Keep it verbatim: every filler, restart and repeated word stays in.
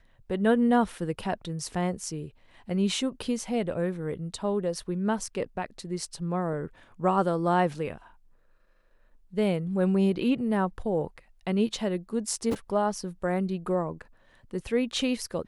but not enough for the captain's fancy, and he shook his head over it and told us we must get back to this tomorrow rather livelier. Then, when we had eaten our pork, and each had a good stiff glass of brandy grog, the three chiefs got